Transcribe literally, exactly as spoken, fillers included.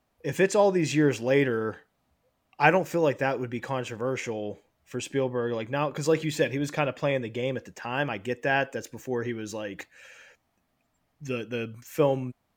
if it's all these years later, I don't feel like that would be controversial for Spielberg. Like now, because like you said, he was kind of playing the game at the time. I get that. That's before he was like the the film